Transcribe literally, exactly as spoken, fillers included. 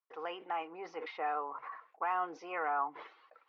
late night music show Ground Zero.